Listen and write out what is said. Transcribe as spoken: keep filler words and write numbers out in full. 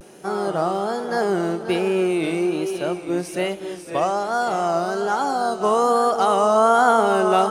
नबी सबसे बाला वो आला